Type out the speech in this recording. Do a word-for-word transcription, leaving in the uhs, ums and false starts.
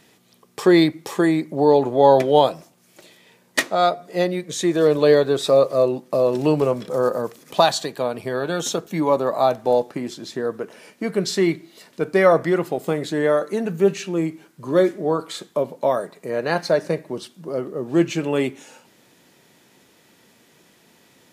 pre-pre-World War One. Uh, and you can see there in layer there's a, a, a aluminum or, or plastic on here. There's a few other oddball pieces here, but you can see that they are beautiful things. They are individually great works of art, and that's, I think, was originally